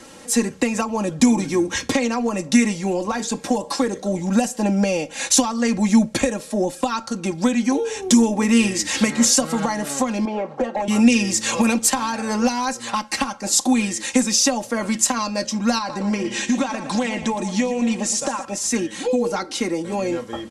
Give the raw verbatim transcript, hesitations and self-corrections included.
to the things I want to do to you. Pain I want to get to you. On life support critical. You less than a man. So I label you pitiful. If I could get rid of you, do it with ease. Make you suffer right in front of me and beg on your knees. When I'm tired of the lies, I cock and squeeze. Here's a shelf every time that you lied to me. You got a granddaughter, you don't even stop and see. Who was I kidding? You ain't...